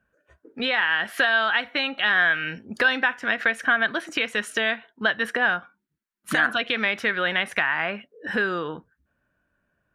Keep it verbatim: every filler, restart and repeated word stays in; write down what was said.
Yeah, so I think um, going back to my first comment, listen to your sister, let this go. Sounds yeah. like you're married to a really nice guy who